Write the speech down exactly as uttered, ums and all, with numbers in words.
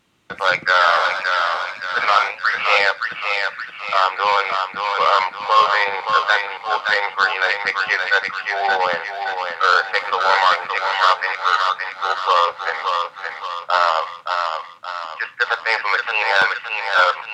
Like, uh, like, uh, putting on free camp, free camp, um, doing, um, doing, um, clothing, events, cool things where, you know, you make kids at school and, or take the Walmart and take them shopping for school clothes and, um, um, just different things when the team has, um,